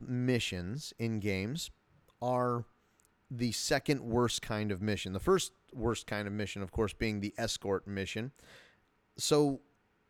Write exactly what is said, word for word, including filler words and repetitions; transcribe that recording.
missions in games are the second worst kind of mission. The first worst kind of mission, of course, being the escort mission. So